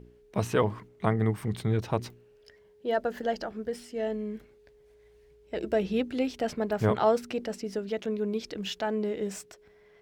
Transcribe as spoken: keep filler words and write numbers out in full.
was ja auch lang genug funktioniert hat. Ja, aber vielleicht auch ein bisschen ja, überheblich, dass man davon ja. ausgeht, dass die Sowjetunion nicht imstande ist,